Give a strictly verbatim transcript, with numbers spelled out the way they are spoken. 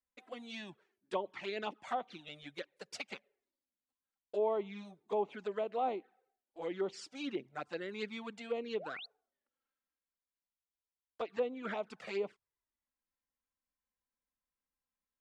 like when you don't pay enough parking and you get the ticket, or you go through the red light, or you're speeding. Not that any of you would do any of that. But then you have to pay a